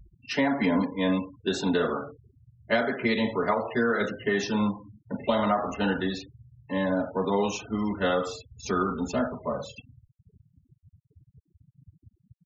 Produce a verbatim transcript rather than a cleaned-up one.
champion in this endeavor, advocating for healthcare, education, employment opportunities, and for those who have served and sacrificed.